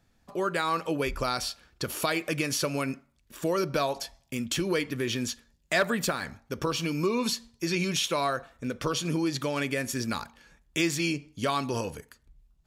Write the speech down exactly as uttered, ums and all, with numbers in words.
or down a weight class to fight against someone for the belt in two weight divisions. Every time, the person who moves is a huge star, and the person who is going against is not. Izzy Jan Blachowicz.